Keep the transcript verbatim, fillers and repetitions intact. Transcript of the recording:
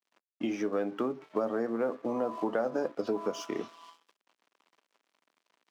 i joventut va rebre una acurada educació.